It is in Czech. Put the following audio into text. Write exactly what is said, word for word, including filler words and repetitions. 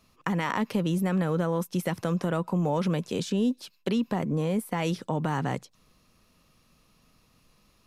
A na aké významné udalosti sa v tomto roku môžeme tešiť, prípadne sa ich obávať?